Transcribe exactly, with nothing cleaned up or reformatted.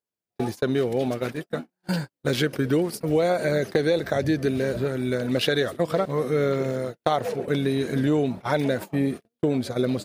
اللي يسميه هو مغاديكا لا جي بي دوز، وكذلك عديد المشاريع الأخرى. تعرفوا اللي اليوم عندنا في تونس على مستوى